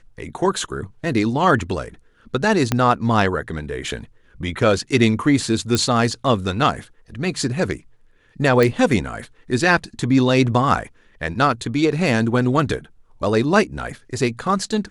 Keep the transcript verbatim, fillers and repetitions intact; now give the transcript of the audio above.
a corkscrew, and a large blade, but that is not my recommendation because it increases the size of the knife and makes it heavy. Now, a heavy knife is apt to be laid by and not to be at hand when wanted, while a light knife is a constant